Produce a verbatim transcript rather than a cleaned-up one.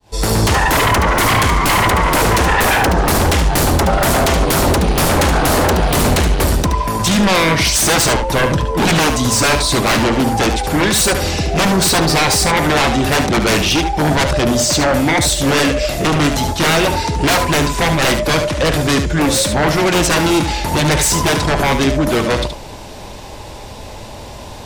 Dimanche seize octobre, il est dix heures sur Radio Vintage Plus et nous sommes ensemble en direct de Belgique pour votre émission mensuelle et médicale, la pleine forme avec Doc R V plus. Bonjour les amis et merci d'être au rendez-vous de votre